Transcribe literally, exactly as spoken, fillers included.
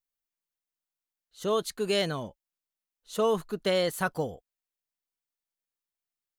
松竹芸能笑福亭左近。